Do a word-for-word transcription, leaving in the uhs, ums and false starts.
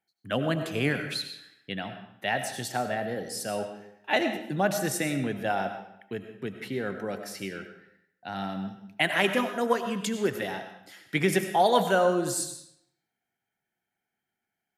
no one cares. You know, that's just how that is. So I think much the same with uh, with with Pierre Brooks here. Um, and I don't know what you do with that, because if all of those